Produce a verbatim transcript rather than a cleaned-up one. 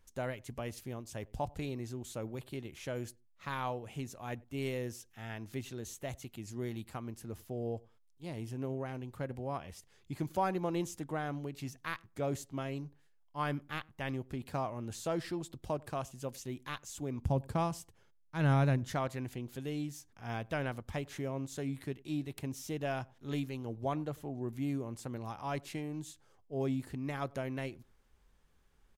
It's directed by his fiancée Poppy and is also wicked. It shows how his ideas and visual aesthetic is really coming to the fore. Yeah, he's an all-round incredible artist. You can find him on Instagram, which is at Ghostmain. I'm at Daniel P. Carter on the socials. The podcast is obviously at Swim Podcast. I know I don't charge anything for these. I uh, don't have a Patreon, so you could either consider leaving a wonderful review on something like iTunes, or you can now donate